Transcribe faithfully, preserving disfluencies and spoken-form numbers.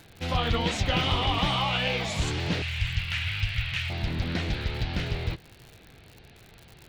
Final skies.